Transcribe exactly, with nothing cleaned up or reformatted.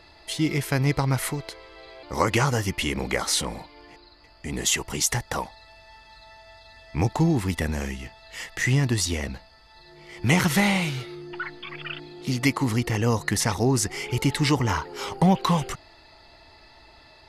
pieds effanés par ma faute. Regarde à tes pieds, mon garçon. Une surprise t'attend. Moko ouvrit un œil, puis un deuxième. Merveille! Il découvrit alors que sa rose était toujours là, encore plus